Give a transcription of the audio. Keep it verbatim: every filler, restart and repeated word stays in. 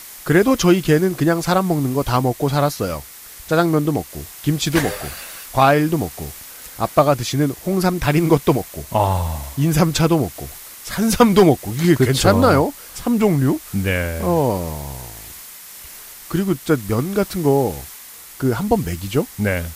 그래도 저희 개는 그냥 사람 먹는 거 다 먹고 살았어요. 짜장면도 먹고 김치도 먹고 과일도 먹고 아빠가 드시는 홍삼 달인 것도 먹고 아... 인삼차도 먹고 산삼도 먹고 이게 그쵸. 괜찮나요? 삼종류? 네. 어. 그리고 진짜 면 같은 거 그 한 번 먹이죠? 네.